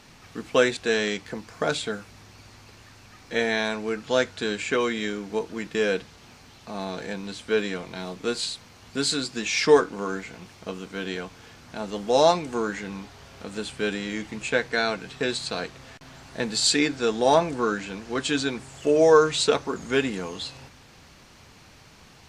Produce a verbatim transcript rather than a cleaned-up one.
replaced a compressor, and would like to show you what we did uh, in this video. Now this this is the short version of the video. Now the long version of this video you can check out at his site, and to see the long version, which is in four separate videos,